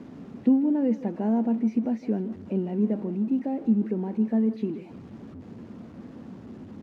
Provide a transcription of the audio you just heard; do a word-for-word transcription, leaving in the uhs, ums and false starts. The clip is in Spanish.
Tuvo una destacada participación en la vida política y diplomática de Chile.